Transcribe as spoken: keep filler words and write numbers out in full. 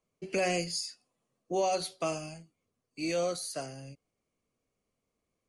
The place was by your side.